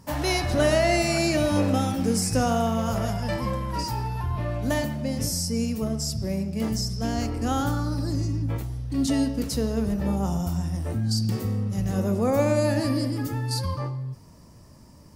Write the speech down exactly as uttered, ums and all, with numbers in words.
Let me play among the stars. Let me see what spring is like on Jupiter and Mars. In other words,